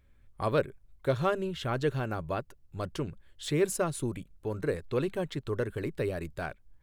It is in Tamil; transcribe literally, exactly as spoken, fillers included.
அவர் கஹானி ஷாஜஹானாபாத் மற்றும் ஷேர்சா சூரி போன்ற தொலைக்காட்சித் தொடர்களைத் தயாரித்தார்.